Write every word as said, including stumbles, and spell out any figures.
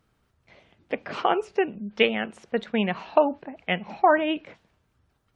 The constant dance between hope and heartache